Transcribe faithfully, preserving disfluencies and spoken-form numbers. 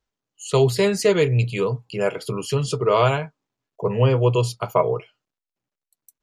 Su ausencia permitió que la resolución se aprobara con nueve votos a favor.